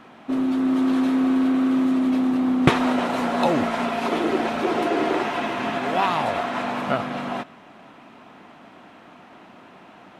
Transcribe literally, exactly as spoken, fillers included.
Oh. Wow. Ja.